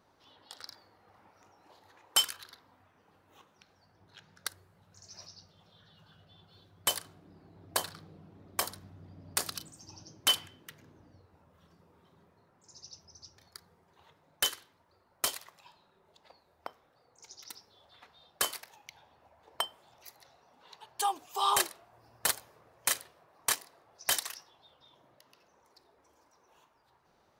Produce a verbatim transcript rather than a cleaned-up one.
Don't fall!